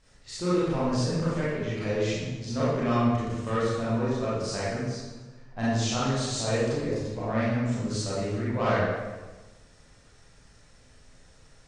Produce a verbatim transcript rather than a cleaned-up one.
Stood upon his imperfect education, is not belonging to the first families but the seconds, and his shining society is barring him from the study he required.